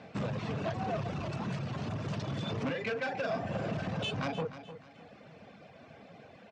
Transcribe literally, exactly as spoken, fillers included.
Mereka kata,